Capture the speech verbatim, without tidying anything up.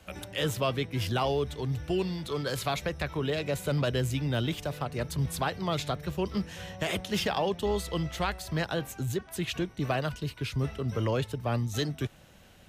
Es war wirklich laut und bunt und es war spektakulär gestern bei der Siegener Lichterfahrt. Die hat zum zweiten Mal stattgefunden. Ja, etliche Autos und Trucks, mehr als siebzig Stück, die weihnachtlich geschmückt und beleuchtet waren, sind durch